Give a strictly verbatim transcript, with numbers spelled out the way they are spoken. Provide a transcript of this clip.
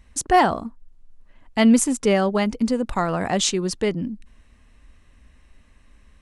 Bell, and Missus Dale went into the parlour as she was bidden.